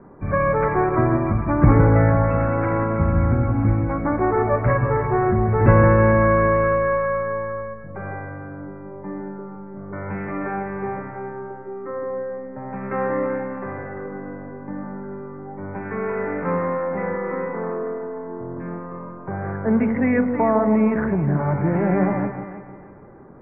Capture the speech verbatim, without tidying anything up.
In die greep van die genade